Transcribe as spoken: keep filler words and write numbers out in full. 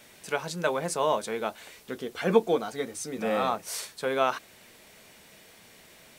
하신다고 해서 저희가 이렇게 발벗고 나서게 됐습니다. 네. 저희가